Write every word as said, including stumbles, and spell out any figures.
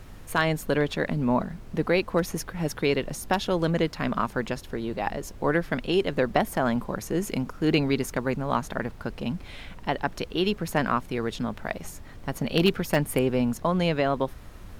science, literature, and more. The Great Courses has created a special limited-time offer just for you guys. Order from eight of their best-selling courses, including Rediscovering the Lost Art of Cooking, at up to eighty percent off the original price. That's an eighty percent savings, only available